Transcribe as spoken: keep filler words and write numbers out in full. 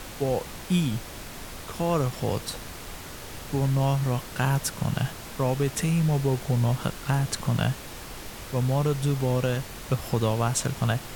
با ای کار خود گناه را قطع کنه، رابطه ای ما با گناه قطع کنه و ما را دوباره به خدا وصل کنه.